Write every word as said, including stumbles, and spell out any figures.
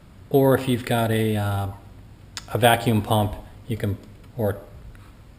Or if you've got a, uh, a vacuum pump, you can, or